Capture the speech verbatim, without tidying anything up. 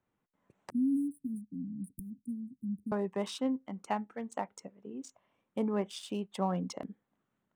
Early smoking was active in prohibition and temperance activities, in which she joined him.